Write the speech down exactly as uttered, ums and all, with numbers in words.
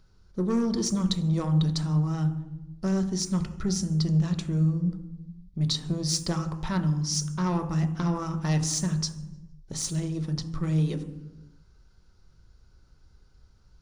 The world is not in yonder tower, earth is not prisoned in that room, mid whose dark panels, hour by hour, I have sat, the slave and prey of